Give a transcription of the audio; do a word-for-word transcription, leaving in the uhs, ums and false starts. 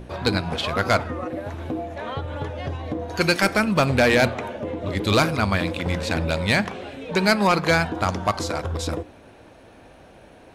dengan masyarakat. Kedekatan Bang Dayat, begitulah nama yang kini disandangnya, dengan warga tampak saat pesan.